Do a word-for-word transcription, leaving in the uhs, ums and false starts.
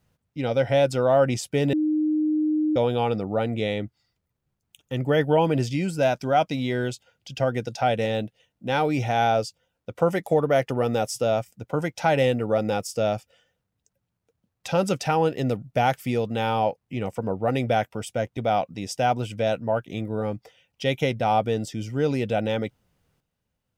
you know, their heads are already spinning going on in the run game. And Greg Roman has used that throughout the years to target the tight end. Now he has the perfect quarterback to run that stuff, the perfect tight end to run that stuff. Tons of talent in the backfield now, you know, from a running back perspective, about the established vet, Mark Ingram, J K. Dobbins, who's really a dynamic